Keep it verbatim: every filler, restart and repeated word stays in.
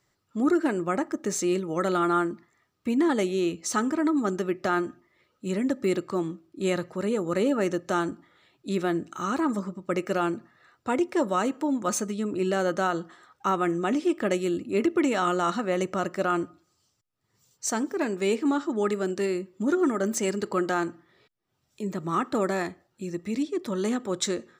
முருகன் வடக்கு திசையில் ஓடலானான். பின்னாலேயே சங்கரனும் வந்துவிட்டான். இரண்டு பேருக்கும் ஏறக்குறைய ஒரே வயதுத்தான். இவன் ஆறாம் வகுப்பு படிக்கிறான். படிக்க வாய்ப்பும் வசதியும் இல்லாததால் அவன் மளிகை கடையில் எடுபிடி ஆளாக வேலை பார்க்கிறான். சங்கரன் வேகமாக ஓடி வந்து முருகனுடன் சேர்ந்து கொண்டான். இந்த மாட்டோட இது பெரிய தொல்லையா போச்சு